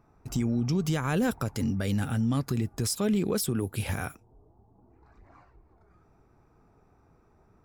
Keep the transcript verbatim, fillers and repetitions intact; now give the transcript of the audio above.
وجود علاقة بين أنماط الاتصال وسلوكها.